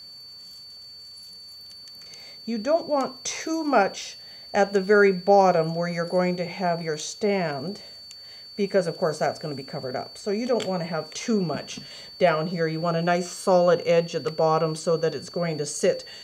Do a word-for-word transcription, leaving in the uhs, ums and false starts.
You don't want too much at the very bottom where you're going to have your stand, because of course that's going to be covered up. So you don't want to have too much down here. You want a nice solid edge at the bottom so that it's going to sit